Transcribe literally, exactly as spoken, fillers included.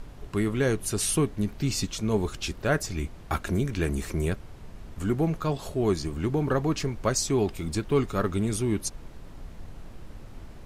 Появляются сотни тысяч новых читателей, а книг для них нет. В любом колхозе, в любом рабочем поселке, где только организуются